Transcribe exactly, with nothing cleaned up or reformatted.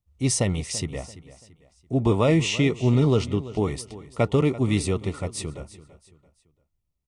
и самих себя. Убывающие уныло ждут поезд, который увезет их отсюда.